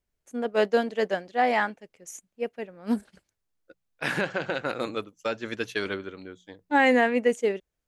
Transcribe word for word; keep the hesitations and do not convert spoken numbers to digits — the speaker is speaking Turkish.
Aslında böyle döndüre döndüre ayağını takıyorsun. Yaparım onu. Anladım. Sadece vida çevirebilirim diyorsun ya. Aynen, bir de çevir.